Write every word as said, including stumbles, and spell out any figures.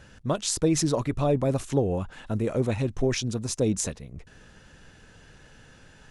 Much space is occupied by the floor and the overhead portions of the stage setting.